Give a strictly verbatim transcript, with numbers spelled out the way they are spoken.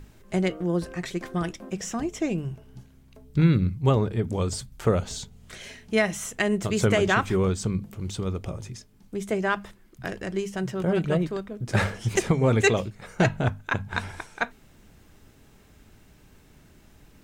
And it was actually quite exciting. Mm, well, it was for us. Yes, and Not we so stayed much up. If you were some, from some other parties. We stayed up uh, at least until Very one o'clock, late. two o'clock. Until one o'clock.